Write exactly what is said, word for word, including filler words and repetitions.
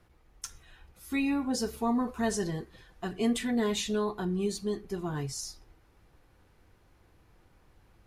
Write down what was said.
Freer was a former president of International Amusement Device.